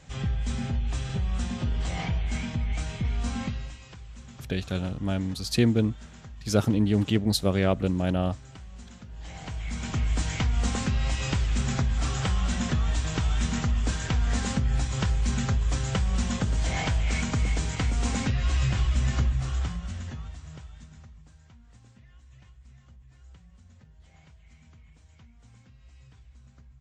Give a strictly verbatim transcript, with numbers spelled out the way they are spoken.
auf der ich da in meinem System bin, die Sachen in die Umgebungsvariablen meiner